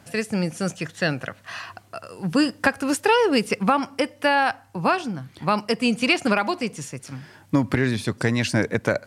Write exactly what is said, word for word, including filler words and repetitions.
средств медицинских центров. Вы как-то выстраиваете? Вам это важно? Вам это интересно? Вы работаете с этим? Ну, прежде всего, конечно, это